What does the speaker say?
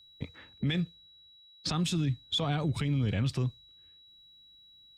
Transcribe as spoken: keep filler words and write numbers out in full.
Men samtidig så er ukrainerne et andet sted.